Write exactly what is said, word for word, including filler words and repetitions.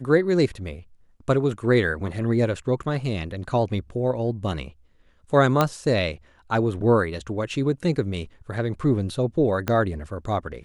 Great relief to me, but it was greater when Henrietta stroked my hand and called me poor old Bunny, for I must say I was worried as to what she would think of me for having proven so poor a guardian of her property.